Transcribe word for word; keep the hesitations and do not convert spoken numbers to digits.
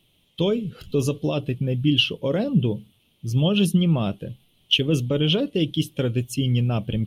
Той, хто заплатить найбільшу оренду, зможе знімати. Чи ви збережете якісь традиційні напрямки